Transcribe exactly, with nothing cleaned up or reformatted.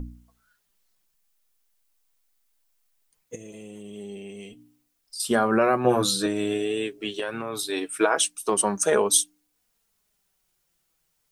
Eh, si habláramos de villanos de Flash, pues todos son feos.